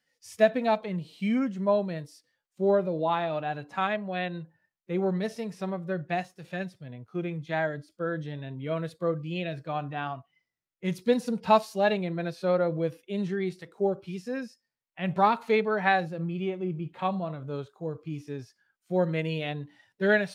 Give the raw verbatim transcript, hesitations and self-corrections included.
stepping up in huge moments for the Wild at a time when they were missing some of their best defensemen, including Jared Spurgeon, and Jonas Brodin has gone down. It's been some tough sledding in Minnesota with injuries to core pieces, and Brock Faber has immediately become one of those core pieces for Minnie, and they're in a